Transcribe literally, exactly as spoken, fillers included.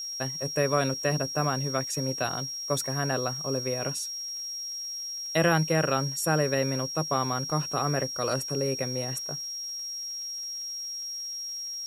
ettei voinut tehdä tämän hyväksi mitään, koska hänellä oli vieras. Erään kerran Sally vei minut tapaamaan kahta amerikkalaista liikemiestä.